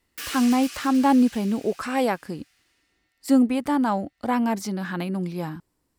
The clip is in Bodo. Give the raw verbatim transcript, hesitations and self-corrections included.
थांनाय थाम दाननिफ्रायनो अखा हायाखै। जों बे दानाव रां आर्जिनो हानाय नंलिया।